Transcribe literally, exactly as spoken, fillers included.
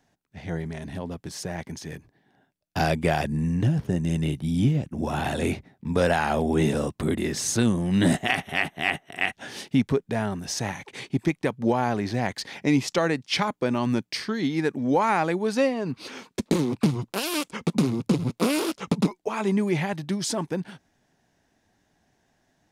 The hairy man held up his sack and said, I got nothing in it yet, Wiley, but I will pretty soon. He put down the sack. He picked up Wiley's axe, and he started chopping on the tree that Wiley was in. Wiley knew he had to do something.